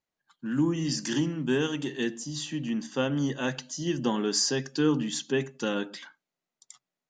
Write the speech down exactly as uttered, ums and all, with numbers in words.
Louise Greenberg est issue d'une famille active dans le secteur du spectacle.